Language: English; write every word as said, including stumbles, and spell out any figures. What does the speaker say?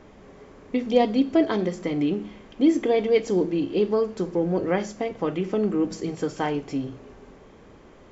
with their deepened understanding, these graduates would be able to promote respect for different groups in society